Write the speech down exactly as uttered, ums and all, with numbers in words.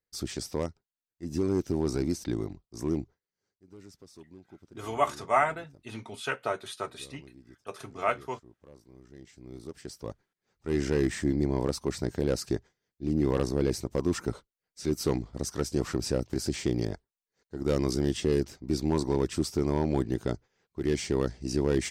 существа и делает его завистливым, злым и даже способным к употреблению. De verwachte waarde is een concept uit de statistiek dat gebruikt wordt. Праздную женщину из общества, проезжающую мимо в роскошной коляске, лениво развалясь на подушках, с лицом раскрасневшимся от пресыщения, когда она замечает безмозглого чувственного модника, курящего и зевающего